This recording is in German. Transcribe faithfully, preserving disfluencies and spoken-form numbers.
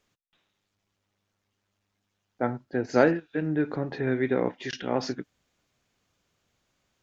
Dank der Seilwinde konnte er wieder auf die Straße gebracht werden.